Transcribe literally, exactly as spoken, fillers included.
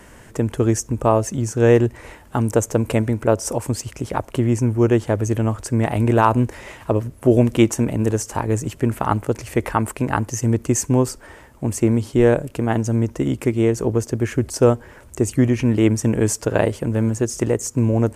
dem Touristenpaar aus Israel, das da am Campingplatz offensichtlich abgewiesen wurde. Ich habe sie dann auch zu mir eingeladen. Aber worum geht es am Ende des Tages? Ich bin verantwortlich für Kampf gegen Antisemitismus und sehe mich hier gemeinsam mit der I K G als oberster Beschützer des jüdischen Lebens in Österreich. Und wenn wir uns jetzt die letzten Monate